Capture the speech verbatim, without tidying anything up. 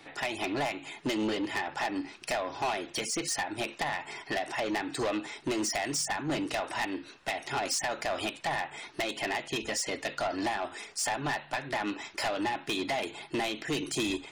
ภัยแห้งแล้ง หนึ่งหมื่นห้าพันเก้าร้อยเจ็ดสิบสาม เฮกตาร์และภัยน้ำท่วม หนึ่งแสนสามหมื่นเก้าพันแปดร้อยยี่สิบเก้า เฮกตาร์ในขณะที่เกษตรกรลาวสามารถปักดำเข้าหน้าปีได้ในพื้นที่